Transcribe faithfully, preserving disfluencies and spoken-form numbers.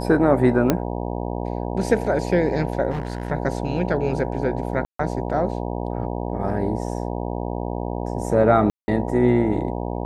Você na vida, né? Você, fra você fracassou muito, alguns episódios de fracasso e tal? Rapaz, sinceramente,